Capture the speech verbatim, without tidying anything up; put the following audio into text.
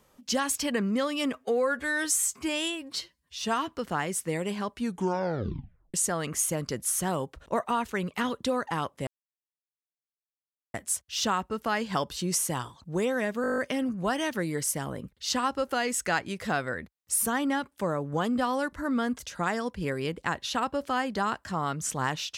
Just hit a million orders stage? Shopify's there to help you grow. Selling scented soap or offering outdoor outfits. Shopify helps you sell. Wherever and whatever you're selling, Shopify's got you covered. Sign up for a one dollar per month trial period at shopify.com slash